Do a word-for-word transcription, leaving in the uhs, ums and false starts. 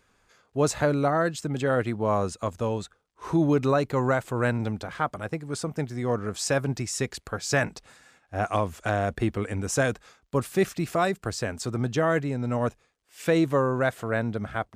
was how large the majority was of those who would like a referendum to happen. I think it was something to the order of seventy-six percent uh, of uh, people in the south, but fifty-five percent. So the majority in the north favour a referendum happening.